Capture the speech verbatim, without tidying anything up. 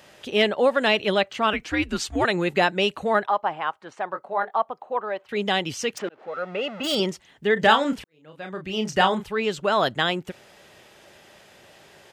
In overnight electronic trade this morning, we've got May corn up a half, December corn up a quarter at three ninety-six and a quarter. May beans, they're down three. November beans down three as well at nine thirty.